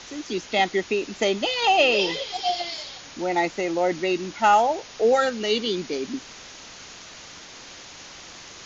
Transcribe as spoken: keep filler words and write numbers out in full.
You stamp your feet and say, nay, when I say Lord Baden-Powell or Lady Baden.